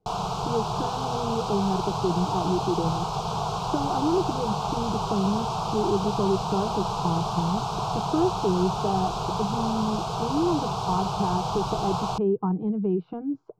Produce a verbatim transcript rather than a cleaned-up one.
He is currently a medical student at U T Davis. So I wanted to give two disclaimers before we start this podcast. The first is that the aim of the podcast is to educate on innovations